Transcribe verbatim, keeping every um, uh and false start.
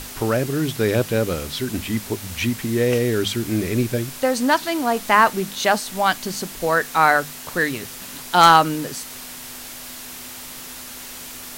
parameters? They have to have a certain G P A or certain anything? There's nothing like that. We just want to support our queer youth. Um,